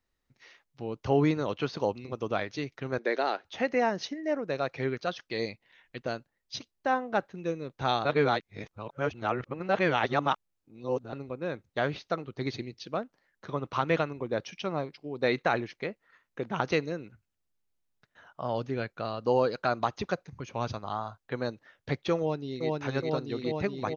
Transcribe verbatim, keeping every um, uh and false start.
뭐 더위는 어쩔 수가 없는 건 너도 알지? 그러면 내가 최대한 실내로 내가 계획을 짜줄게. 일단 식당 같은 데는 다 나게 와 나게 와야마 너 하는 거는 야외 식당도 되게 재밌지만 그거는 밤에 가는 걸 내가 추천해주고 내가 이따 알려줄게. 그 낮에는 어, 어디 갈까? 너 약간 맛집 같은 거 좋아하잖아. 그러면 백종원이 다녔던 여기 태국 맛